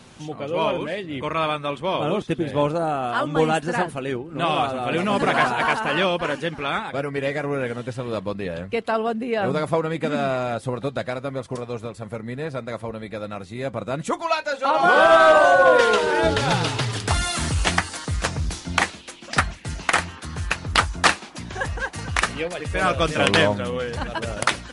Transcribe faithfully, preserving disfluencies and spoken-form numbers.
Mocador vermell. I... Corre davant dels bous. Bueno, els típics bous de... embolats de Sant Feliu. No, no a Sant Feliu no, però a Castelló, per exemple. Bueno, Mireia Carbonera, que no t'he saludat. Bon dia, eh? Què tal? Bon dia. Heu d'agafar una mica de... Sobretot, de cara també als corredors dels Sanfermines, han d'agafar una mica d'energia. Per tant, xocolata, Joan! Oh! Jo vaig fent el contratemps, avui.